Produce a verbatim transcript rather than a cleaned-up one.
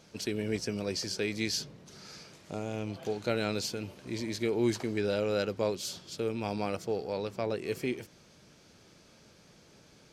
See me meeting Malaysia Sages, um, but Gary Anderson, he's, he's always going to be there or thereabouts. So in my mind, I thought, well, if I like, if he. If